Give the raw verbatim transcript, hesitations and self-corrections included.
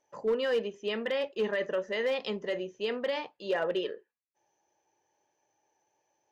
junio y diciembre y retrocede entre diciembre y abril.